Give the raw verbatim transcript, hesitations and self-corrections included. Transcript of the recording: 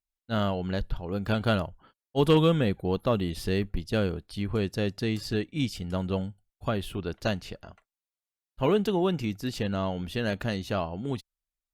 那我们来讨论看看哦，欧洲跟美国到底谁比较有机会在这一次疫情当中快速的站起来啊？讨论这个问题之前呢，我们先来看一下哦，目前